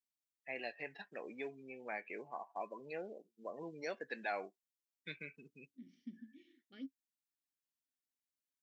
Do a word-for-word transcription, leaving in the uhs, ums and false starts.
Hay là thêm thắt nội dung nhưng mà, kiểu, họ họ vẫn nhớ vẫn luôn nhớ về tình đầu.